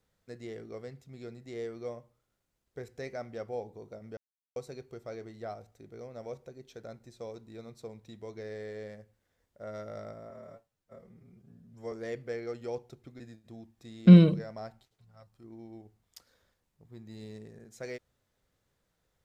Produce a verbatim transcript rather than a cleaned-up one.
di euro, venti milioni di euro, per te cambia poco, cambia cosa che puoi fare per gli altri, però una volta che c'è tanti soldi, io non sono un tipo che eh, ehm, vorrebbe lo yacht più grande di tutti, Mm. oppure la macchina più... quindi sarebbe